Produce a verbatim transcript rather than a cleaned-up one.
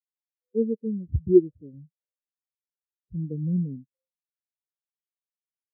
Everything is beautiful from the moment